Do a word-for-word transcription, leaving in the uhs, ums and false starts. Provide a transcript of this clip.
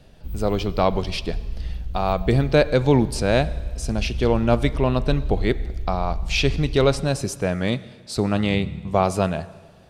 Založil tábořiště. A během té evoluce se naše tělo navyklo na ten pohyb a všechny tělesné systémy jsou na něj vázané.